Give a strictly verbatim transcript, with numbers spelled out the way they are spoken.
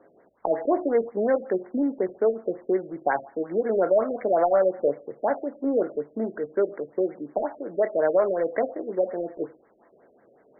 Al posto del signor Pessin Pessoa Pessoa di Passo, vi era una donna che lavava le teste. Faccio il signor Pessin Pessoa Pessoa di Passo, già che la donna le teste usate nel posto.